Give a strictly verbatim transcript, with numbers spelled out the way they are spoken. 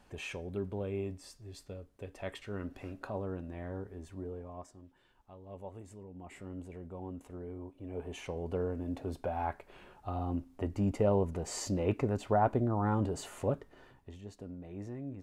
the shoulder blades, just the, the texture and paint color in there is really awesome. I love all these little mushrooms that are going through, you know, his shoulder and into his back. Um, the detail of the snake that's wrapping around his foot is just amazing.